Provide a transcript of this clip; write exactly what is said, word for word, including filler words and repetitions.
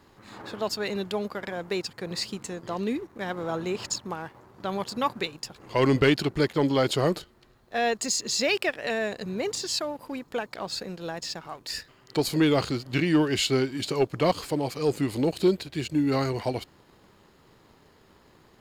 Zodat we in het donker uh, beter kunnen schieten dan nu. We hebben wel licht, maar dan wordt het nog beter. Gewoon een betere plek dan de Leidse Hout? Uh, het is zeker uh, minstens zo'n goede plek als in de Leidse Hout. Tot vanmiddag drie uur is, uh, is de open dag, vanaf elf uur vanochtend. Het is nu uh, half